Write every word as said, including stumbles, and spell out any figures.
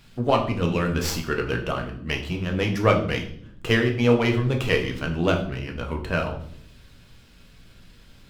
want me to learn the secret of their diamond making, and they drugged me, carried me away from the cave, and left me in the hotel.